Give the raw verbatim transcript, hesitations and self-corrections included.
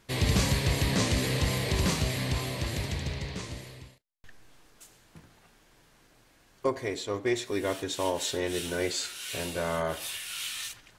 Okay, so I've basically got this all sanded nice, and uh,